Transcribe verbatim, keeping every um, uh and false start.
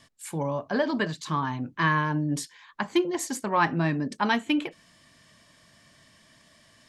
for a little bit of time. And I think this is the right moment. And I think it